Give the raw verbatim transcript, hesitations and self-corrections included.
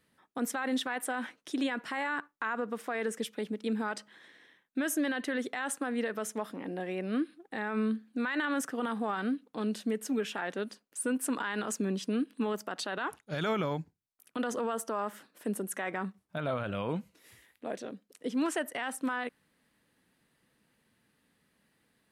Und zwar den Schweizer Kilian Payer. Aber bevor ihr das Gespräch mit ihm hört, müssen wir natürlich erstmal wieder übers Wochenende reden. Ähm, mein Name ist Corinna Horn und mir zugeschaltet sind zum einen aus München Moritz Batscheider. Hallo, hallo. Und aus Oberstdorf Vincent Skeiger. Hallo, hallo. Leute, ich muss jetzt erstmal